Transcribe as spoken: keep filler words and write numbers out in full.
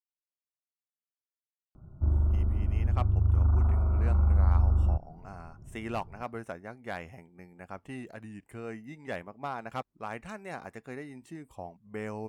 อี พี นี้นะครับผมจะมาพูดถึงเรื่องราวของอ่าซีล็อกนะครับบริษัทยักษ์ใหญ่แห่งหนึ่งนะครับที่อดีตเคยยิ่งใหญ่มากๆนะครับหลายท่านเนี่ยอาจจะเคยได้ยินชื่อของเบล